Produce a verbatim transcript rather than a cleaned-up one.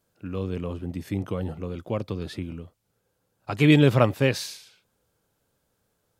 lo de los veinticinco años, lo del cuarto de siglo. ¿A qué viene el francés?